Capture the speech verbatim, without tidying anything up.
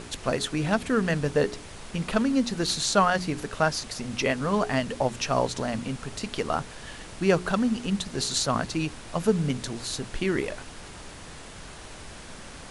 place, we have to remember that in coming into the society of the classics in general, and of Charles Lamb in particular, we are coming into the society of a mental superior.